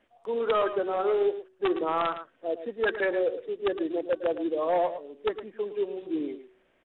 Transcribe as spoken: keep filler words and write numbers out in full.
ခုတော့ကျွန်တော်တို့ဒီမှာဖြစ်ပြခဲ့တဲ့အဖြစ်အပျက်တွေနဲ့ပတ်သက်ပြီးတော့ပျက်စီးဆုံးရှုံးမှုတွေ